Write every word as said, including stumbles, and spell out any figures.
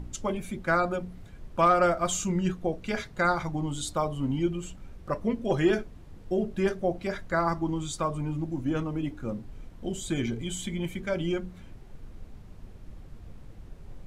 desqualificada para assumir qualquer cargo nos Estados Unidos, para concorrer ou ter qualquer cargo nos Estados Unidos no governo americano. Ou seja, isso significaria